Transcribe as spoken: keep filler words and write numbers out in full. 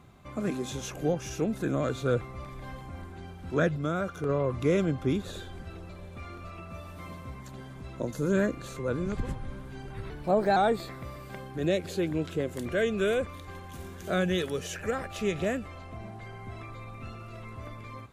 I think it's a squash, something like it's a red marker or gaming piece. On to the next, letting up. Well guys, my next signal came from down there and it was scratchy again.